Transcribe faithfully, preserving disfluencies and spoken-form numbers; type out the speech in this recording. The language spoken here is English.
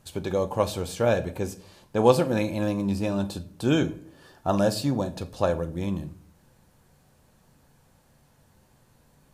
to go across to Australia, because there wasn't really anything in New Zealand to do unless you went to play rugby union.